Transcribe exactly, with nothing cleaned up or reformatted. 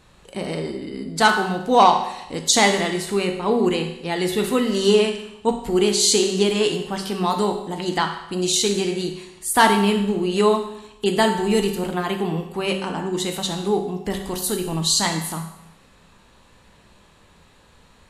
eh, Giacomo può cedere alle sue paure e alle sue follie, oppure scegliere in qualche modo la vita, quindi scegliere di stare nel buio e dal buio ritornare comunque alla luce, facendo un percorso di conoscenza.